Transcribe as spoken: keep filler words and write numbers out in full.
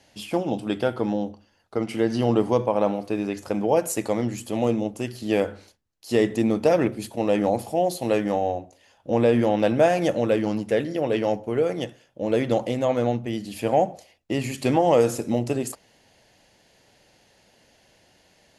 Dans tous les cas, comme on, comme tu l'as dit, on le voit par la montée des extrêmes droites, c'est quand même justement une montée qui, euh, qui a été notable, puisqu'on l'a eu en France, on l'a eu en, on l'a eu en Allemagne, on l'a eu en Italie, on l'a eu en Pologne, on l'a eu dans énormément de pays différents. Et justement, euh, cette montée d'extrême